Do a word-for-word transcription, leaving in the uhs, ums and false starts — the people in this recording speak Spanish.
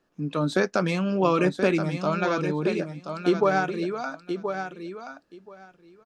Entonces también un jugador Entonces, experimentado en la categoría. Y pues arriba, y pues arriba, y pues arriba.